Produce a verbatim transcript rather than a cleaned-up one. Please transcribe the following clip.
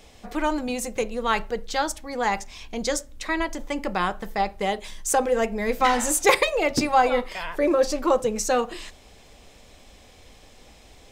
Put on the music that you like, but just relax and just try not to think about the fact that somebody like Mary Fonz is staring at you while you're oh, free motion quilting. So